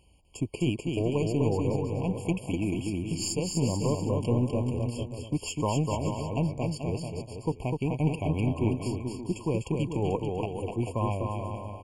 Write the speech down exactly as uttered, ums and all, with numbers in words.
To keep always in order and fit for use is a certain number of lettering buttons, with strong valves and baskets for packing and carrying goods, which were to be brought at every fire.